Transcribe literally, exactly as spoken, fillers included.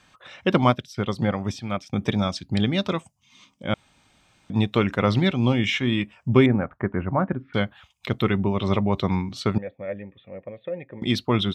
Это матрицы размером восемнадцать на тринадцать миллиметров. Не только размер, но еще и байонет к этой же матрице, который был разработан совместно Olympus и Panasonic и используется